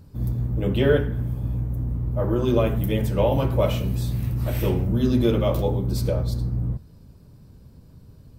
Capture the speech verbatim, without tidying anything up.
You know, Garrett, I really like, you've answered all my questions. I feel really good about what we've discussed.